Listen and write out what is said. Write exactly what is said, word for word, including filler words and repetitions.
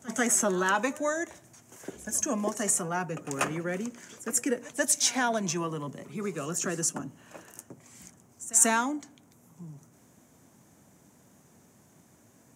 Multisyllabic word? Let's do a multisyllabic word. Are you ready? Let's get it. Let's challenge you a little bit. Here we go. Let's try this one. Sound.